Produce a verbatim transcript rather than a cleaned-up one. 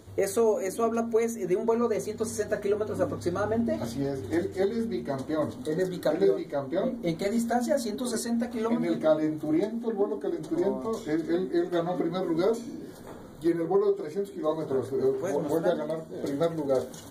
Eso, eso habla pues de un vuelo de ciento sesenta kilómetros aproximadamente. Así es, él, él es bicampeón. Él es bicampeón. Él es bicampeón. ¿En, ¿En qué distancia? ciento sesenta kilómetros. En el calenturiento, el vuelo calenturiento, oh. él, él, él ganó primer lugar. Y en el vuelo de trescientos kilómetros, vuelve a ganar primer lugar.